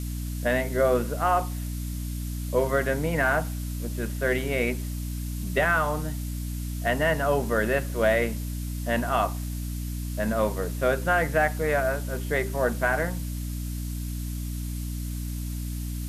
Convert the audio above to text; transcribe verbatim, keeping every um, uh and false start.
Then it goes up over to Minas, which is thirty-eight, down, and then over this way, and up, and over. So it's not exactly a, a straightforward pattern.